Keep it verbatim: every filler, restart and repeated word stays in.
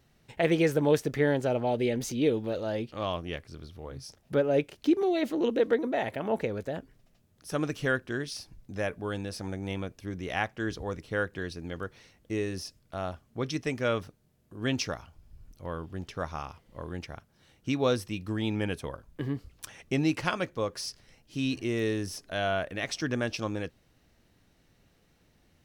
I think he has the most appearance out of all the M C U, but like... Oh, yeah, because of his voice. But like, keep him away for a little bit, bring him back. I'm okay with that. Some of the characters that were in this, I'm going to name it through the actors or the characters, and remember, is, uh, what'd you think of Rintrah, or Rintrah, or Rintrah? He was the Green Minotaur. Mm-hmm. In the comic books, he is uh, an extra-dimensional Minotaur.